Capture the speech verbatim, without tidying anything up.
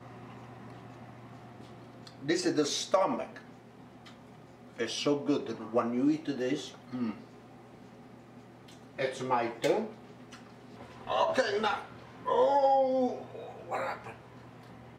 This is the stomach. It's so good that when you eat this, mm, it's my turn. Okay, now, oh, what happened?